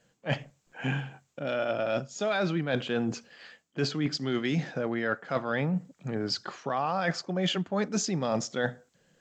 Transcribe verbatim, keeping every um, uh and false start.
uh, so as we mentioned, this week's movie that we are covering is Craw! Exclamation point, the Sea Monster.